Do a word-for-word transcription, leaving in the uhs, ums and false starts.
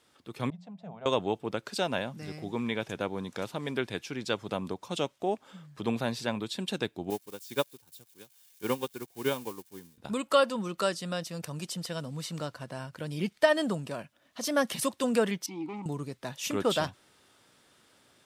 또 경기 침체 우려가 무엇보다 크잖아요. 네. 이제 고금리가 되다 보니까 서민들 대출이자 부담도 커졌고 음. 부동산 시장도 침체됐고 무엇보다 지갑도 다쳤고요. 이런 것들을 고려한 걸로 보입니다. 물가도 물가지만 지금 경기 침체가 너무 심각하다. 그러니 일단은 동결. 하지만 계속 동결일지 이건 모르겠다. 쉼표다. 그렇죠.